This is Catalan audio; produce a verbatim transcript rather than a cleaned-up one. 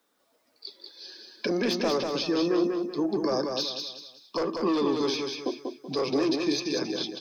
També estava especialment preocupats per l'educació dels nens cristians.